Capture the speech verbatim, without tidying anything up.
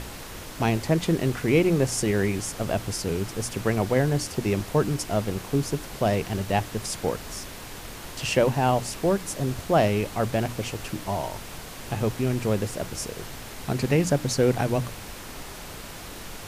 My intention in creating this series of episodes is to bring awareness to the importance of inclusive play and adaptive sports, to show how sports and play are beneficial to all. I hope you enjoy this episode. On today's episode, I welcome